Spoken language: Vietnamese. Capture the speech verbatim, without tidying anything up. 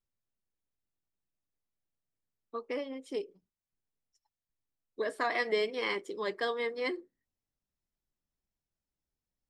Ok nha chị. Bữa sau em đến nhà chị mời cơm em nhé.